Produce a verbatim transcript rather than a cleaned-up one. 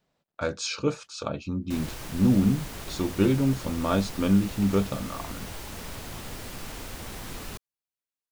Als Schriftzeichen dient Nun zur Bildung von meist männlichen Götternamen.